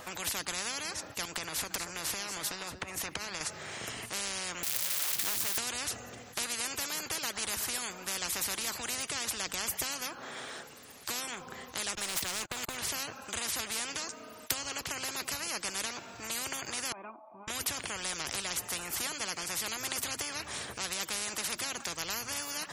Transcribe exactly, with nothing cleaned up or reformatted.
concurso de acreedores, que aunque nosotros no seamos los principales eh, hacedores, evidentemente la dirección de la asesoría jurídica es la que ha estado con el administrador concursal resolviendo todos los problemas que había, que no eran ni uno ni dos, eran muchos problemas. Y la extinción de la concesión administrativa había que identificar todas las deudas